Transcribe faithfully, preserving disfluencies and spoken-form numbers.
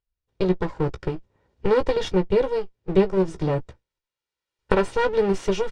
или походкой, но это лишь на первый беглый взгляд. Расслабленно сижу